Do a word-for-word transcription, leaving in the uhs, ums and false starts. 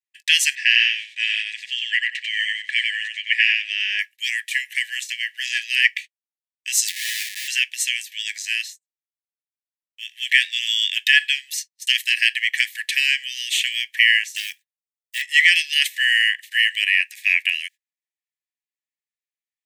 It doesn't have uh, the full repertoire covers, but we have like one or two covers that we really like. This is those episodes will exist. We'll, we'll get little addendums, stuff that had to be cut for time will all show up here, so you, you get a lot for, for your money at the five dollar.